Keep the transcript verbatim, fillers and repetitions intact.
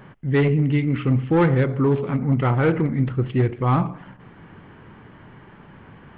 Wer hingegen schon vorher bloß an Unterhaltung interessiert war,